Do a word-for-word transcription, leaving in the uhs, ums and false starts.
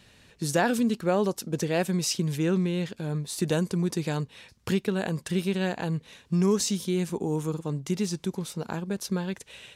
Dus daar vind ik wel dat bedrijven misschien veel meer um, studenten moeten gaan prikkelen en triggeren en notie geven over van dit is de toekomst van de arbeidsmarkt.